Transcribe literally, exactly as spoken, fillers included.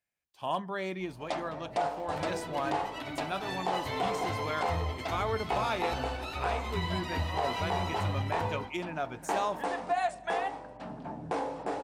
Tom Brady is what you are looking for in this one. It's another one of those pieces where if I were to buy it, I would move it close. I think it's a memento in and of itself.